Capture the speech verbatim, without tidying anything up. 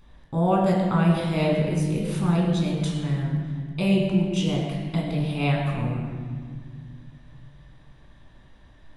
All that I have is a fine gentleman, a boot jack, and a hair comb.